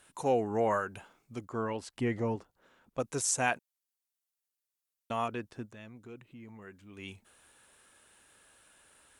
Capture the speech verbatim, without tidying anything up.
Cole roared. The girls giggled, but the Satin nodded to them good-humoredly.